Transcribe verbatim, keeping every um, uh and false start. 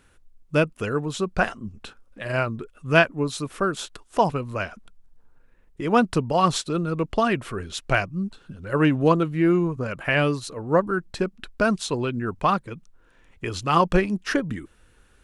that there was a patent, and that was the first thought of that. He went to Boston and applied for his patent, and every one of you that has a rubber-tipped pencil in your pocket is now paying tribute